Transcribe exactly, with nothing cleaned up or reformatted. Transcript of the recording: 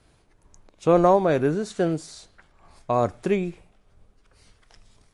So now my resistance R three